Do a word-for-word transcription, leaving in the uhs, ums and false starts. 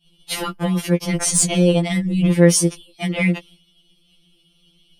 Football for Texas A and M University entered.